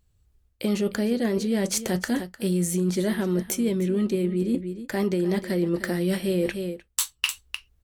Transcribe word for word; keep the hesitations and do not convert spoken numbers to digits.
Enjoka y'erangi ya kitaka eyezingire aha muti emirundi ebiri kandi eine akarimi kaayo aheeru.